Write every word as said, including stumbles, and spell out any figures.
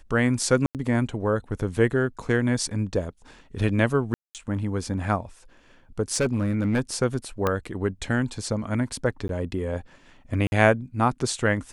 brain suddenly began to work with a vigor, clearness, and depth it had never reached when he was in health. But suddenly, in the midst of its work, it would turn to some unexpected idea, and he had not the strength